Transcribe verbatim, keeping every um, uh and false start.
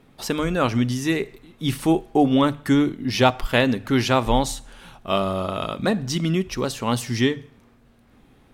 forcément une heure. Je me disais, il faut au moins que j'apprenne, que j'avance, euh, même dix minutes, tu vois, sur un sujet.